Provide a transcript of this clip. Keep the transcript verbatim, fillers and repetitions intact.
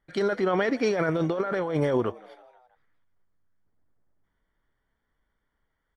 aquí en Latinoamérica y ganando en dólares o en euros.